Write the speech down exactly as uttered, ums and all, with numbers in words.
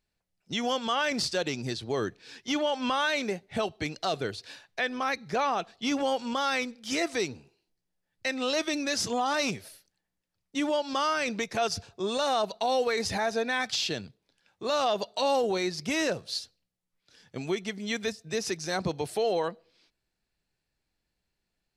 You won't mind studying his word. You won't mind helping others. And my God, you won't mind giving and living this life. You won't mind because love always has an action. Love always gives. And we've given you this, this example before.